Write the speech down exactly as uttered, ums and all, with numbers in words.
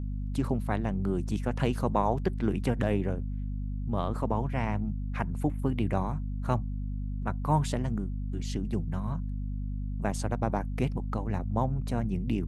chứ không phải là người chỉ có thấy kho báu tích lũy cho đây rồi mở kho báu ra hạnh phúc với điều đó. Không, mà con sẽ là người, người sử dụng nó. Và sau đó ba ba kết một câu là mong cho những điều